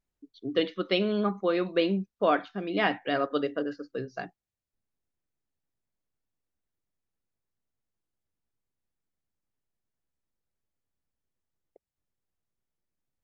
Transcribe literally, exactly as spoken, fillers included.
Então, tipo, tem um apoio bem forte familiar pra ela poder fazer essas coisas, sabe?